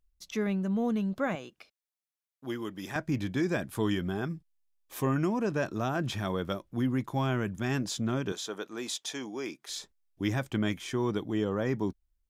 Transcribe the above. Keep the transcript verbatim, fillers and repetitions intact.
during the morning break. We would be happy to do that for you, ma'am. For an order that large, however, we require advance notice of at least two weeks. We have to make sure that we are able